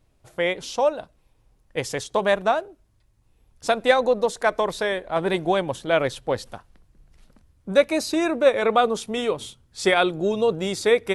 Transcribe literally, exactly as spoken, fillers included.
fe sola. ¿Es esto verdad? Santiago dos catorce, averigüemos la respuesta. ¿De qué sirve, hermanos míos, si alguno dice que